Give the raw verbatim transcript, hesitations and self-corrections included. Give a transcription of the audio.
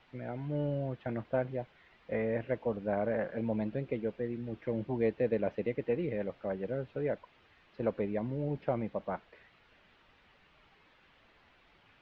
Me da mucha nostalgia es recordar eh, el momento en que yo pedí mucho un juguete de la serie que te dije, de los Caballeros del Zodiaco. Se lo pedía mucho a mi papá.